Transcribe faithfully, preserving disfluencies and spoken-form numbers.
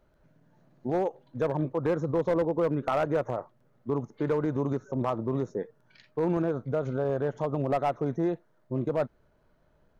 वो जब हमको डेढ़ से दो सौ लोगों को जब निकाला गया था दुर्ग पीडब्ल्यूडी दुर्ग संभाग दुर्ग से, तो उन्होंने दस रेस्ट हाउस में मुलाकात हुई थी। उनके बाद